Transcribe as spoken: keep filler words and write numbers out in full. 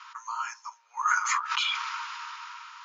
undermine the war effort.